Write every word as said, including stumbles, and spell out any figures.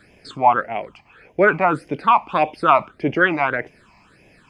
water out. What it does, the top pops up to drain that excess